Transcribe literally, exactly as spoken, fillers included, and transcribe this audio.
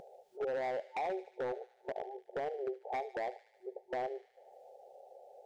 There are also some friendly contacts with friends